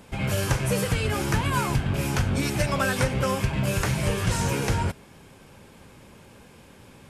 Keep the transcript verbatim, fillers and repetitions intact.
Si se te irá un pelo y tengo mal aliento.